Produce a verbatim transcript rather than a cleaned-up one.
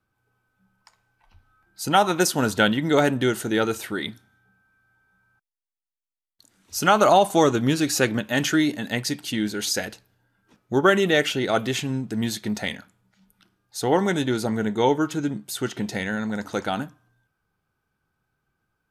So now that this one is done, you can go ahead and do it for the other three. So now that all four of the music segment entry and exit cues are set, we're ready to actually audition the music container. So what I'm going to do is I'm going to go over to the switch container and I'm going to click on it.